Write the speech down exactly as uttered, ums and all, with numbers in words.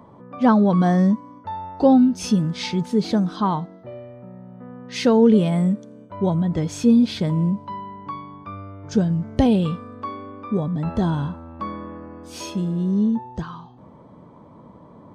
让我们恭请十字圣号，收敛我们的心神，准备我们的祈祷。